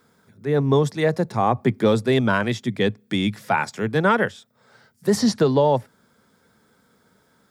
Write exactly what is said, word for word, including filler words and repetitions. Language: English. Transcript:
They are mostly at the top because they manage to get big faster than others. This is the law of